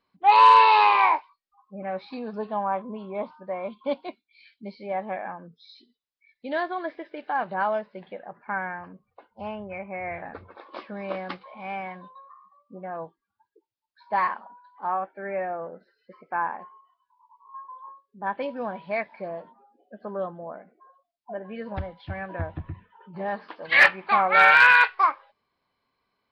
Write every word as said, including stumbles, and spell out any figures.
You know, she was looking like me yesterday. Then she had her, um, she, you know, it's only sixty-five dollars to get a perm and your hair trimmed and, you know, styled. All three of those, sixty-five dollars. But I think if you want a haircut, it's a little more. But if you just want it trimmed or dust or whatever you call it,